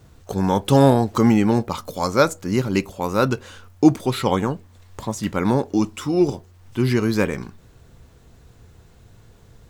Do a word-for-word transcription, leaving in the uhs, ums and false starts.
qu'on entend communément par croisade, c'est-à-dire les croisades au Proche-Orient, principalement autour de Jérusalem.